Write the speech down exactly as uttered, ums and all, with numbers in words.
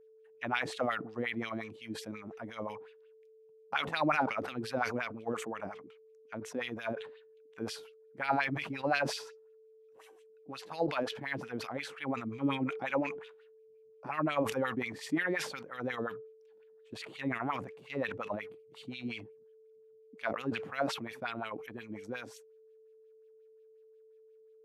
and I start radioing in Houston. I go, I would tell them what happened. I'll tell them exactly what happened, word for what happened. I'd say that this guy, Mickey Les, was told by his parents that there was ice cream on the moon. I don't, I don't know if they were being serious or, or they were just kidding around with a kid, but like he got really depressed when he found out it didn't exist.